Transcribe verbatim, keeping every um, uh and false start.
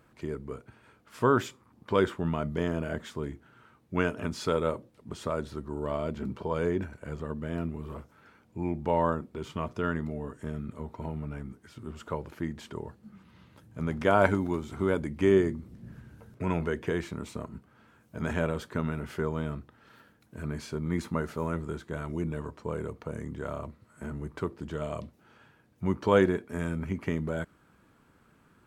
kid. But first place where my band actually went and set up besides the garage and played as our band was a little bar that's not there anymore in Oklahoma named, it was called the Feed Store. And the guy who was who had the gig went on vacation or something, and they had us come in and fill in. And they said, need somebody to fill in for this guy, and we'd never played a paying job. And we took the job. We played it, and he came back.